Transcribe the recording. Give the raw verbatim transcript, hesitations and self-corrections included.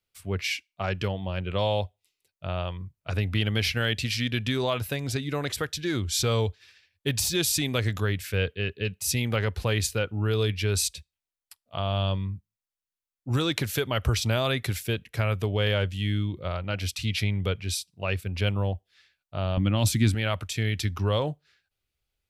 which I don't mind at all. Um, I think being a missionary teaches you to do a lot of things that you don't expect to do. So it just seemed like a great fit. It, it seemed like a place that really just, um, really could fit my personality, could fit kind of the way I view, uh, not just teaching, but just life in general. Um, and also gives me an opportunity to grow.